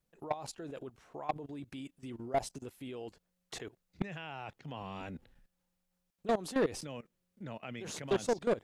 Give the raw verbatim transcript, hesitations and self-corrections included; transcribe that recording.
roster that would probably beat the rest of the field too. Nah, come on. No, I'm serious. No, no, I mean, they're, come they're on. They're so good.